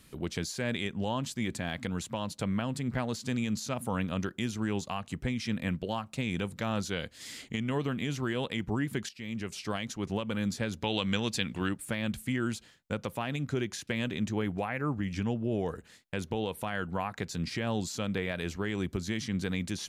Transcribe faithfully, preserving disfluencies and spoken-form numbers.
which has said it launched the attack in response to mounting Palestinian suffering under Israel's occupation and blockade of Gaza. In northern Israel, a brief exchange of strikes with Lebanon's Hezbollah militant group fanned fears that the fighting could expand into a wider regional war. Hezbollah fired rockets and shells Sunday at Israeli positions in a disputed